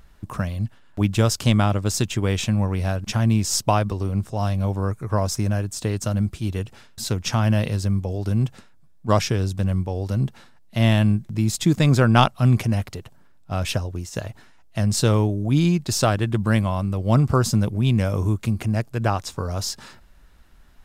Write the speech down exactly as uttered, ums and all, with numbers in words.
Ukraine. We just came out of a situation where we had a Chinese spy balloon flying over across the United States unimpeded. So China is emboldened. Russia has been emboldened. And these two things are not unconnected, uh, shall we say. And so we decided to bring on the one person that we know who can connect the dots for us.